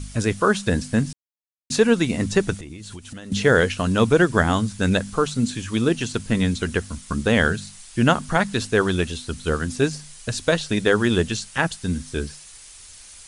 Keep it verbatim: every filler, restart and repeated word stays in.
As a first instance, consider the antipathies which men cherish on no better grounds than that persons whose religious opinions are different from theirs do not practice their religious observances, especially their religious abstinences.